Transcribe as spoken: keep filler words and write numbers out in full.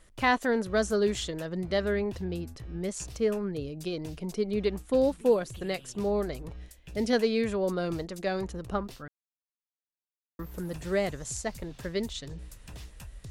Catherine's resolution of endeavoring to meet Miss Tilney again continued in full force the next morning, until the usual moment of going to the pump room from the dread of a second prevention.